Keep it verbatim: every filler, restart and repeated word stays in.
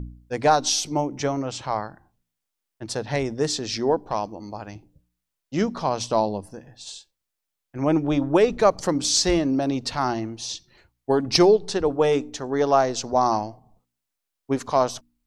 that God smote Jonah's heart and said, hey, this is your problem, buddy. You caused all of this. And when we wake up from sin many times, we're jolted awake to realize, wow, we've caused